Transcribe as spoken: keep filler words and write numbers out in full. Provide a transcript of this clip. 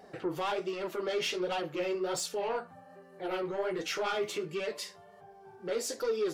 provide the information that I've gained thus far, and I'm going to try to get basically as